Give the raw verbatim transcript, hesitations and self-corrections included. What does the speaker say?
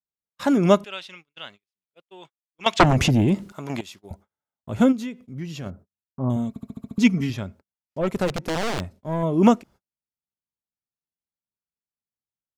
한 음악들 하시는 분들 아니겠습니까? 또 음악 전문 피디 한 분 계시고 어, 현직 뮤지션, 어, 현직 뮤지션 어, 이렇게 다 있기 때문에 어, 음악